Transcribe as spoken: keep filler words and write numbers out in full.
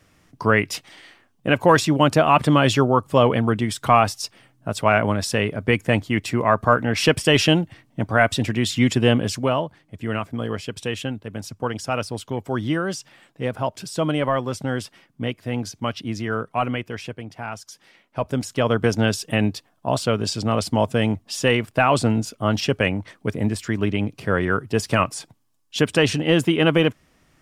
Great. And of course, you want to optimize your workflow and reduce costs. That's why I want to say a big thank you to our partner, ShipStation, and perhaps introduce you to them as well. If you're not familiar with ShipStation, they've been supporting Side Hustle School for years. They have helped so many of our listeners make things much easier, automate their shipping tasks, help them scale their business, and also, this is not a small thing, save thousands on shipping with industry-leading carrier discounts. ShipStation is the innovative